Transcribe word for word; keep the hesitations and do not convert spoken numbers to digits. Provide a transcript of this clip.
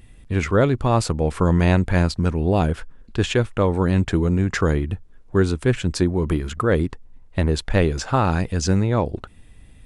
It is rarely possible for a man past middle life to shift over into a new trade where his efficiency will be as great and his pay as high as in the old.